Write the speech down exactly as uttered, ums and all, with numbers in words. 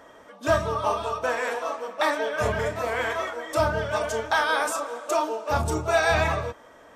Level on the bed and give me head. Don't have to ask, don't have to beg.